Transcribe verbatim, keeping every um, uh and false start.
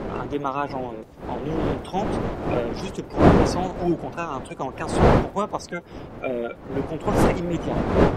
un démarrage en, en une minute trente euh, juste pour descendre, ou au contraire un truc en quinze secondes. Pourquoi? Parce que euh, le contrôle serait immédiat.